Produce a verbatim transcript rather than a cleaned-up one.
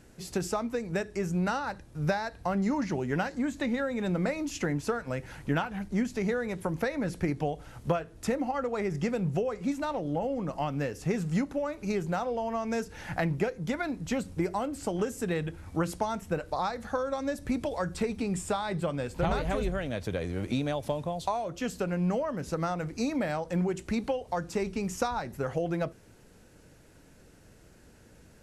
to something that is not that unusual. You're not used to hearing it in the mainstream, certainly. You're not used to hearing it from famous people, but Tim Hardaway has given voice. He's not alone on this. His viewpoint, he is not alone on this, and given just the unsolicited response that I've heard on this, people are taking sides on this. They're how, not how just, are you hearing that today? Email, phone calls? Oh, just an enormous amount of email in which people are taking sides. They're holding up